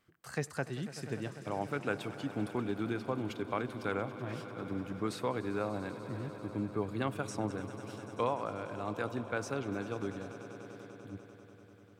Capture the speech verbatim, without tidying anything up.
Très stratégique, c'est-à-dire ? Alors en fait, la Turquie contrôle les deux détroits dont je t'ai parlé tout à l'heure, ouais. euh, donc du Bosphore et des Dardanelles. Mmh. Donc on ne peut rien faire sans elle. Or, euh, elle a interdit le passage aux navires de guerre. Donc,